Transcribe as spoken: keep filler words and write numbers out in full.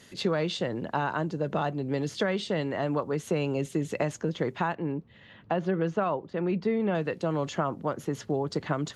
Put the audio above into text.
situation uh, under the Biden administration, and what we're seeing is this escalatory pattern as a result. And we do know that Donald Trump wants this war to come to